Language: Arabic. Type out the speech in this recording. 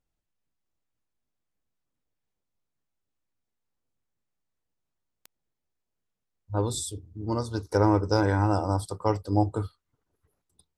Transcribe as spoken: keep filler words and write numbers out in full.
أنا بص، بمناسبة كلامك ده يعني أنا أنا افتكرت موقف.